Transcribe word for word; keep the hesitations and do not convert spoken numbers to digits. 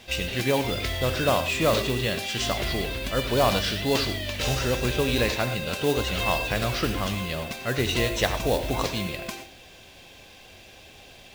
品质标准。要知道，需要的旧件是少数，而不要的是多数。同时，回收一类产品的多个型号才能顺畅运营，而这些假货不可避免。